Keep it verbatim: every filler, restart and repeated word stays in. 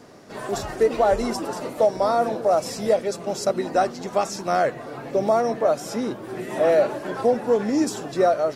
Os pecuaristas que tomaram para si a responsabilidade de vacinar, tomaram para si é, o compromisso de